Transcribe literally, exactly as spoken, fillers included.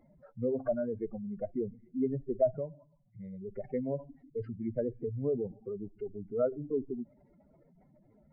nuevos canales de comunicación. Y en este caso, eh, lo que hacemos es utilizar este nuevo producto cultural, un producto cultural